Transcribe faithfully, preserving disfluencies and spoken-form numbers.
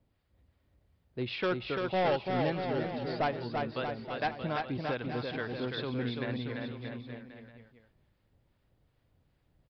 They shirk their call to men's disciples, but that cannot be said of this church. There are so many men here.